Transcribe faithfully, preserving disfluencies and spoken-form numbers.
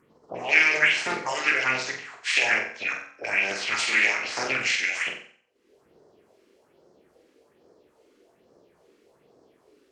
Olay örgüsü bence birazcık şey yaptı. Yani saçma geldi. Sen ne düşünüyorsun?